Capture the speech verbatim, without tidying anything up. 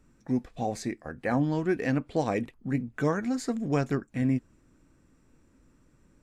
group policy are downloaded and applied regardless of whether any